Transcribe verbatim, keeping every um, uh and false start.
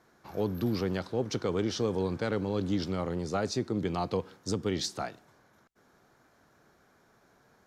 Одужання хлопчика вирішили волонтери молодіжної організації комбінату «Запоріжсталь».